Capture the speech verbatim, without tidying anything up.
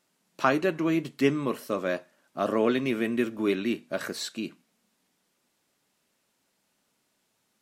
Paid â dweud dim wrtho fe ar ôl i ni fynd i'r gwely a chysgu.